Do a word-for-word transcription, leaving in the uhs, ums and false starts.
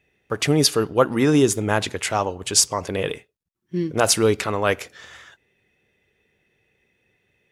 opportunities for what really is the magic of travel, which is spontaneity. Mm. And that's really kind of like